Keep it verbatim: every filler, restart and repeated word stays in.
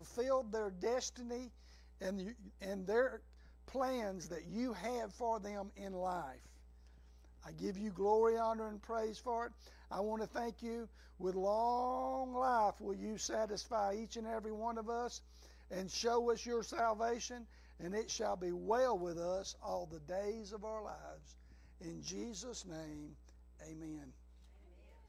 fulfilled their destiny and, you, and their plans that you have for them in life. I give you glory, honor, and praise for it. I want to thank you. With long life will you satisfy each and every one of us and show us your salvation, and it shall be well with us all the days of our lives. In Jesus' name, amen.